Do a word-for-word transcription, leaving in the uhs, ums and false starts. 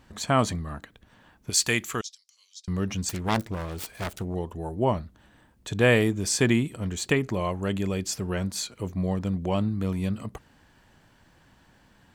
housing market. The state first imposed emergency rent laws after World War One. Today, the city, under state law, regulates the rents of more than one million apartments.